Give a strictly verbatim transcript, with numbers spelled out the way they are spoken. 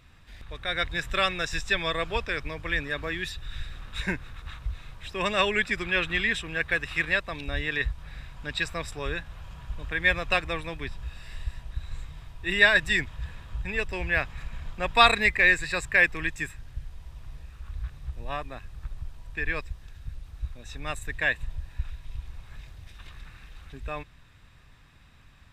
Пока, как ни странно, система работает, но, блин, я боюсь, что она улетит. У меня же не лишь, у меня какая-то херня там на еле, на честном слове. Ну, примерно так должно быть. И я один. Нету у меня напарника, если сейчас какая-то улетит. Ладно, вперед. восемнадцатый кайт. И там...